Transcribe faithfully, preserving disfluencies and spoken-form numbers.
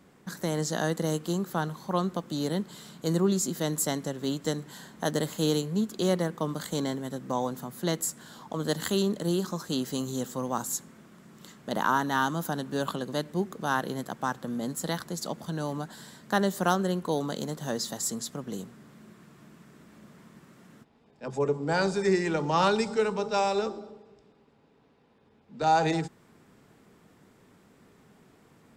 Tijdens de uitreiking van grondpapieren in Roelies Event Center weten dat de regering niet eerder kon beginnen met het bouwen van flats, omdat er geen regelgeving hiervoor was. Bij de aanname van het burgerlijk wetboek, waarin het appartementsrecht is opgenomen, kan er verandering komen in het huisvestingsprobleem. En voor de mensen die helemaal niet kunnen betalen, daar heeft